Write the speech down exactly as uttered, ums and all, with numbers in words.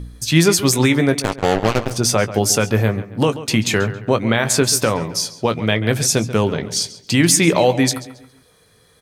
As Jesus was leaving the temple, one of his disciples said to him, "Look, teacher, what massive stones, what magnificent buildings. Do you see all these